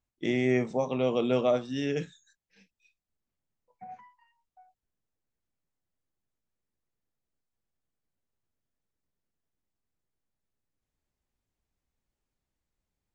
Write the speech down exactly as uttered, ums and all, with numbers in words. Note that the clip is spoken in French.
et voir leur, leur avis.